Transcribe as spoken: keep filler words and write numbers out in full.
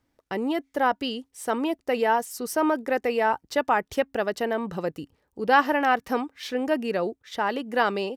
अन्यत्रापि सम्यक्तया सुसमग्रतया च पाठ्यप्रवचनं भवति उदाहरणार्थं शृङ्गगिरौ, शालिग्रामे